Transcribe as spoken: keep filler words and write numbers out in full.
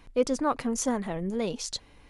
It does not concern her in the least.